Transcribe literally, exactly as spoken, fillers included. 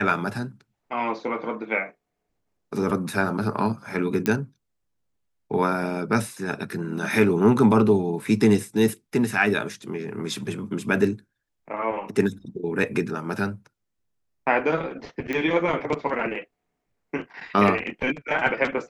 عامة. اه، سرعة رد فعل. رد فعل عامة، اه حلو جدا. وبس لكن حلو، ممكن برضو في تنس تنس, تنس عادي بقى، مش مش مش مش بدل. اه، التنس برضو رايق جدا عامة. هذا دي رياضة أنا بحب أتفرج عليها. اه. يعني التنس ده أنا بحب